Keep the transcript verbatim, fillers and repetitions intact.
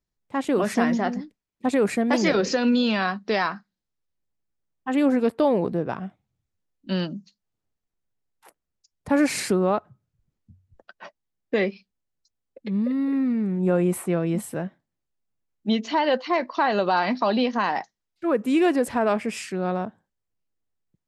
它是有我想一下，它生，它是有生它命的，对吧？是有生命啊，对啊，它是又是个动物，对吧？嗯，它是蛇。对，嗯，有意思，有意思。你猜的太快了吧，你好厉害。是我第一个就猜到是蛇了。